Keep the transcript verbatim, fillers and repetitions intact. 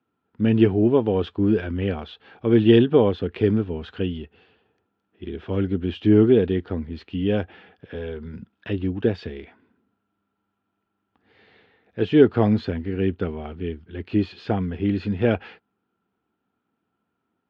Men Jehova vores Gud er med os, og vil hjælpe os at kæmpe vores krige. Hele folket blev styrket af det, kong Hiskia øh, af Juda sagde. Assyrkongen Sankerib, der var ved Lakis sammen med hele sin hær,